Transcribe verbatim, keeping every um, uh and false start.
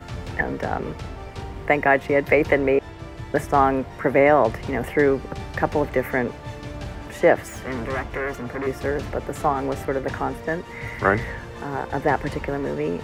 And um, thank God she had faith in me. The song prevailed, you know, through a couple of different shifts in directors and producers, but the song was sort of the constant right. uh, of that particular movie.